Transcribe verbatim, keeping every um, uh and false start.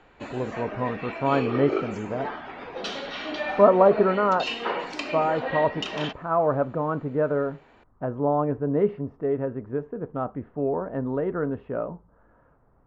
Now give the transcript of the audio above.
political opponents are trying to make them do that. But like it or not, size, politics, and power have gone together as long as the nation state has existed, if not before, and later in the show,